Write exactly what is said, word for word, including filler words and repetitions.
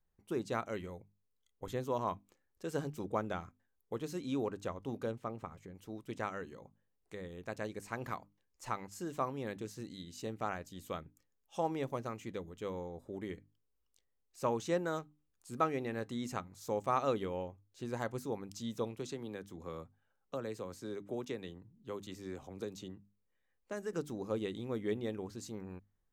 最佳二优。我先说哈，这是很主观的啊，我就是以我的角度跟方法选出最佳二优，给大家一个参考。场次方面呢，就是以先发来计算，后面换上去的我就忽略。首先呢，职棒元年的第一场首发二游、哦，其实还不是我们记忆中最鲜明的组合。二垒手是郭建霖，尤其是洪振清。但这个组合也因为元年罗士信